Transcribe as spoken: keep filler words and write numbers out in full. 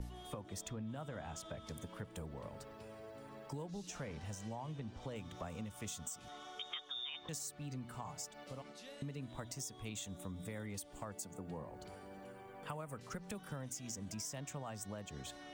focus to another aspect of the crypto world. Global trade has long been plagued by inefficiency, not just speed and cost, but also limiting participation from various parts of the world. However, cryptocurrencies and decentralized ledgers